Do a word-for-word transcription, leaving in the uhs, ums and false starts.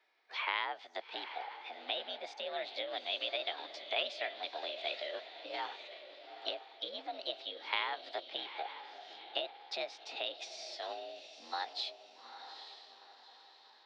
have the people. And maybe the Steelers do and maybe they don't. They certainly believe they do. Yeah. If, even if you have the people, it just takes so much